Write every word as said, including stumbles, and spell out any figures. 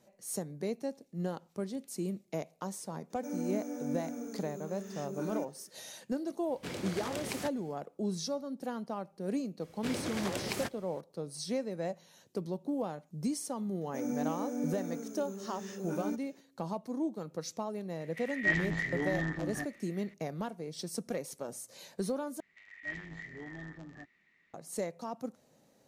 sembetet në përgjithësinë e asaj partie dhe krerave të V M R-os. Në ndërkohë, javën e kaluar u zgjodhën tre anëtar të rinj të Komisionit Shtetëror të Zgjedhjeve të bllokuar disa muaj me radhë dhe me këtë hap kuvendi ka hapur rrugën për shpalljen e referendumit dhe respektimin e marrëveshjes së Prespës. Zoran se ka për